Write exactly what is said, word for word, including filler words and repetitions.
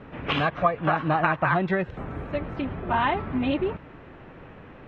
Not quite, not, not, not the hundredth. sixty-five, maybe?